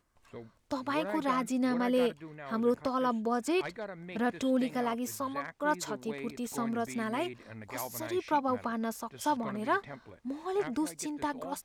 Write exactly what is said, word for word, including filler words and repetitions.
तपाईँको राजीनामाले हाम्रो तलब बजेट र टोलीका लागि समग्र क्षतिपूर्ति संरचनालाई कसरी प्रभाव पार्न सक्छ भनेर म अलिक दुश्चिन्ताग्रस्त छु।